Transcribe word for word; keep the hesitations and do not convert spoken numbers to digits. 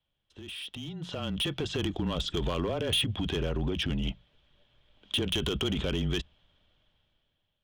Știința începe să recunoască valoarea și puterea rugăciunii. Cercetătorii care investigează